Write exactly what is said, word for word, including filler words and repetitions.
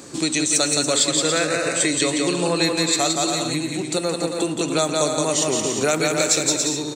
স্থানীয় বাসিন্দারা সেই জঙ্গলমহলের শালবনী ভীমপুর থানার প্রত্যন্ত গ্রাম পদ্মাসর গ্রামের কাছে